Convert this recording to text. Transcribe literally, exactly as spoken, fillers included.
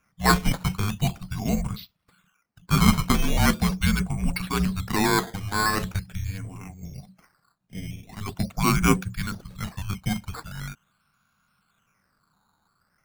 hay gente que ve fotos de hombres. Pero ese tatuaje pues viene con muchos años de trabajo, marketing, o, o, o en la popularidad que tiene este centro de deportes.